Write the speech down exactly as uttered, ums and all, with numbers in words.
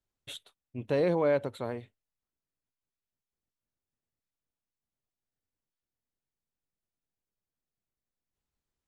قشطة. انت ايه هواياتك صحيح؟